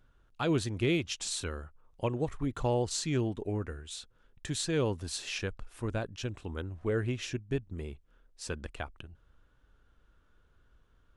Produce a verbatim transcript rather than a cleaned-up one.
I was engaged, sir, on what we call sealed orders, to sail this ship for that gentleman where he should bid me, said the captain.